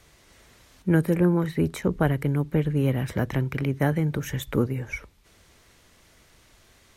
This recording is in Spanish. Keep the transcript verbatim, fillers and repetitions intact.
No te lo hemos dicho para que no perdieras la tranquilidad en tus estudios.